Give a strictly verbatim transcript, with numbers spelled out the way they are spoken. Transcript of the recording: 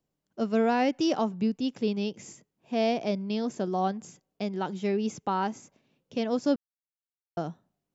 a variety of beauty clinics hair and nail salons and luxury spas can also be